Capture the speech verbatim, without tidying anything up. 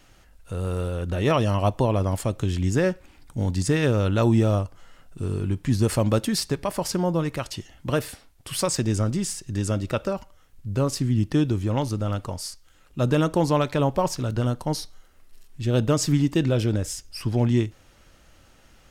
Euh, d'ailleurs, il y a un rapport la dernière fois que je lisais, où on disait euh, là où il y a euh, le plus de femmes battues, ce n'était pas forcément dans les quartiers. Bref, tout ça, c'est des indices et des indicateurs d'incivilité, de violence, de délinquance. La délinquance dans laquelle on parle, c'est la délinquance, je dirais, d'incivilité de la jeunesse, souvent liée